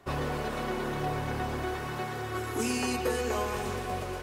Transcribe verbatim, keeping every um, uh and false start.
We belong.